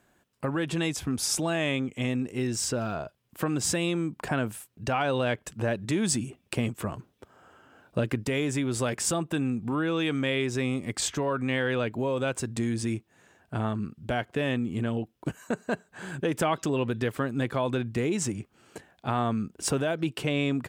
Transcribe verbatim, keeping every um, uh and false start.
originates from slang and is uh, from the same kind of dialect that doozy came from. Like a daisy was like something really amazing, extraordinary, like, whoa, that's a doozy. Um, back then, you know, they talked a little bit different and they called it a daisy. Um, so that became